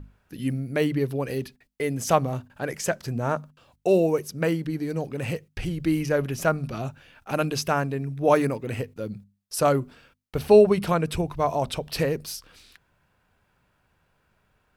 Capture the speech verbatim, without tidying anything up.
that you maybe have wanted in summer and accepting that, or it's maybe that you're not going to hit P Bs over December and understanding why you're not going to hit them. So before we kind of talk about our top tips,